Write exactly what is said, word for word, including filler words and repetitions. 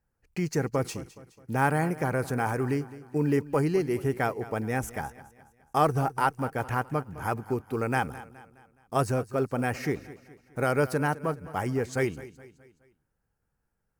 टिचरपछि नारायणका रचनाहरूले उनले पहिले लेखेका उपन्यासका अर्ध-आत्मकथात्मक भावको तुलनामा अझ कल्पनाशील र रचनात्मक बाह्य शैली